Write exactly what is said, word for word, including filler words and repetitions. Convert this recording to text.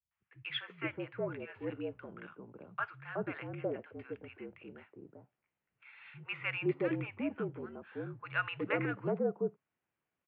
és össze húrni a szerméntombra. Azután belekezdett a történetébe. Miszerint történt egy napon, hogy amint megrakott,